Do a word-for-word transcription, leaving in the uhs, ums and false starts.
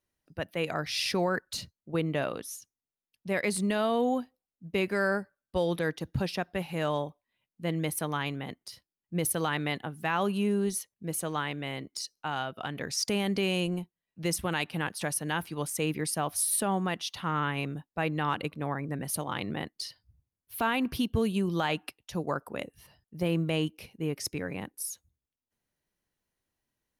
but they are short windows. There is no bigger boulder to push up a hill than misalignment. Misalignment of values, misalignment of understanding. This one I cannot stress enough. You will save yourself so much time by not ignoring the misalignment. Find people you like to work with. They make the experience.